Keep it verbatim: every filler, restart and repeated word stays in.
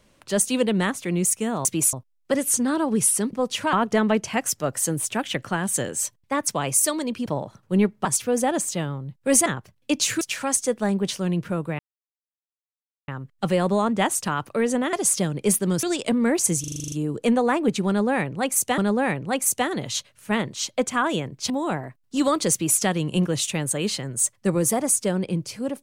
just even to master new skills. But it's not always simple, bogged down by textbooks and structure classes. That's why so many people, when you're bust Rosetta Stone. Rosetta, it's true trusted language learning program. Available on desktop or as an Rosetta Stone is the most really immerses you in the language you want to learn, like Spanish, want to learn, like Spanish, French, Italian, more. You won't just be studying English translations. The Rosetta Stone intuitive